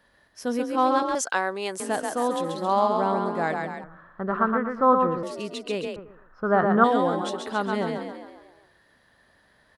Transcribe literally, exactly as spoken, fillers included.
So he called up his army and set soldiers all round the garden, and a hundred soldiers to each gate, so that no one should come in.